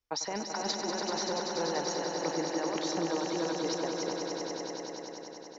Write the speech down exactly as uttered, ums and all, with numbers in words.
Recent ha descobert la seva presència, però fins llavors se'n debatia l'existència.